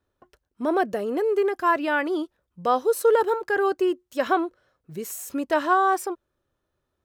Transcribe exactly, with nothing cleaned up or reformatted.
मम दैनन्दिनकार्याणि बहु सुलभं करोतीत्यहं विस्मितः आसम्।